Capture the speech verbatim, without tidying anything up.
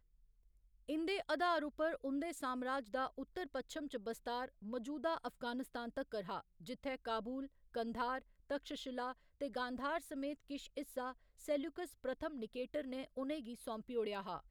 इं'दे अधार उप्पर उं'दे सामराज दा उत्तर पच्छम च बस्तार मजूदा अफगानिस्तान तक्कर हा, जित्थै काबुल, कंधार, तक्षशिला ते गांधार समेत किश हिस्सा सेल्यूकस प्रथम निकेटर ने उ'नें गी सौंपी ओड़ेआ हा।